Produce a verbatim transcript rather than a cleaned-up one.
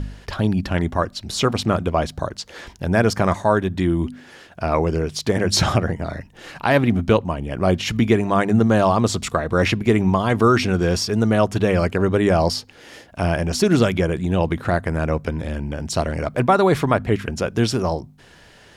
tiny, tiny parts, some surface mount device parts. And that is kind of hard to do uh, whether it's standard soldering iron. I haven't even built mine yet. I should be getting mine in the mail. I'm a subscriber. I should be getting my version of this in the mail today like everybody else. Uh, and as soon as I get it, you know, I'll be cracking that open and, and soldering it up. And by the way, for my patrons, uh, there's a